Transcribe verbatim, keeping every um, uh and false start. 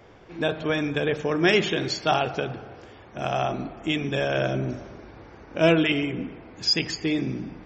That when the Reformation started um, in the early sixteenth